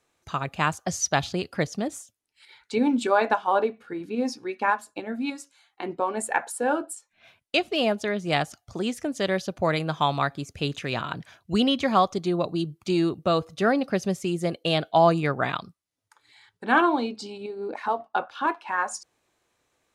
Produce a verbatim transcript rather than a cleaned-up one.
podcast, especially at Christmas? Do you enjoy the holiday previews, recaps, interviews, and bonus episodes? If the answer is yes, please consider supporting the Hallmarkies Patreon. We need your help to do what we do both during the Christmas season and all year round. But not only do you help a podcast